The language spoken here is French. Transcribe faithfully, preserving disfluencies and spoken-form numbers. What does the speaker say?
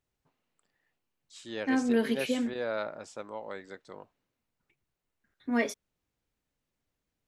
qui est Ah, resté le Requiem. inachevé à, à sa mort, ouais, exactement. Ouais,